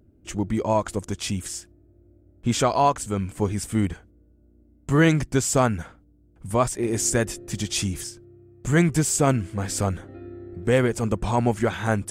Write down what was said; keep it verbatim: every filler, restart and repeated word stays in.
which will be asked of the chiefs. He shall ask them for his food. Bring the son. Thus it is said to the chiefs. Bring the son, my son. Bear it on the palm of your hand